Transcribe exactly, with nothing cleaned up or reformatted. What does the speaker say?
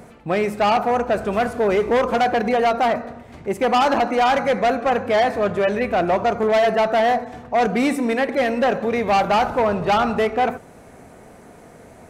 वहीं स्टाफ और कस्टमर्स को एक और खड़ा कर दिया जाता है। इसके बाद हथियार के बल पर कैश और ज्वेलरी का लॉकर खुलवाया जाता है और बीस मिनट के अंदर पूरी वारदात को अंजाम देकर